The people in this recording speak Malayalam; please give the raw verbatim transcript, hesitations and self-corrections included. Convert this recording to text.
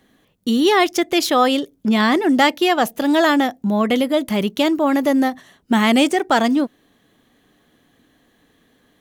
ഈ ആഴ്ചത്തെ ഷോയിൽ ഞാൻ ഉണ്ടാക്കിയ വസ്ത്രങ്ങളാണ് മോഡലുകൾ ധരിക്കാൻ പോണതെന്ന് മാനേജർ പറഞ്ഞു.